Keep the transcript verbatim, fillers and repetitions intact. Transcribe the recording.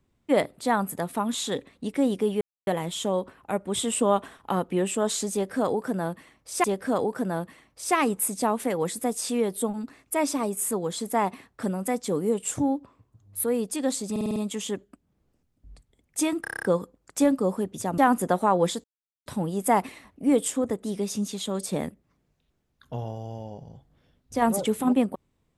月这样子的方式，一个一个月来收，而不是说呃，比如说十节课，我可能下节课我可能下一次交费我是在七月中，再下一次我是在可能在九月初，所以这个时间就是间隔间隔会比较这样子的话，我是统一在月初的第一个星期收钱，哦，这样子那那就方便管。